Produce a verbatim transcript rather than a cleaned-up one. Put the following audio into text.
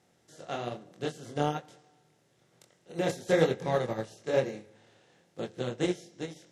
Uh, this is not necessarily part of our study, but uh, these these